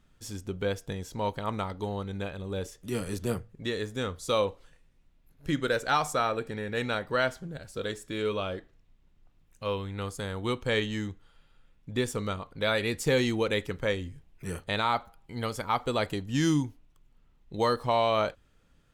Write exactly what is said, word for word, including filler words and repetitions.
this is the best thing smoking. I'm not going to nothing unless yeah, it's them. Yeah, it's them. So people that's outside looking in, they not grasping that. So they still like, oh, you know what I'm saying? We'll pay you this amount. They like they tell you what they can pay you. Yeah. And I, you know what I'm saying? I feel like if you work hard,